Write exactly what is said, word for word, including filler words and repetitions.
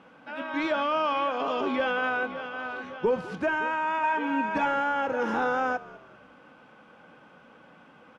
بیاید گفتم در حق